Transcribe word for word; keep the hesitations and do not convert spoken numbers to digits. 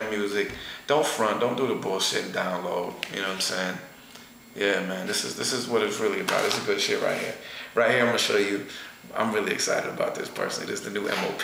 music. Don't front, don't do the bullshit and download. You know what I'm saying? Yeah, man, this is this is what it's really about. It's a good shit right here. Right here, I'm gonna show you. I'm really excited about this personally. This is the new M O P.